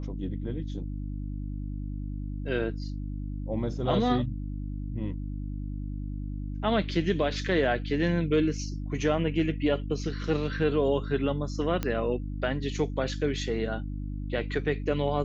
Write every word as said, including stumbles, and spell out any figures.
çok yedikleri için. Evet. O mesela Ama... şey... Hı. Ama kedi başka ya. Kedinin böyle kucağına gelip yatması, hır hır o hırlaması var ya, o bence çok başka bir şey ya. Ya köpekten o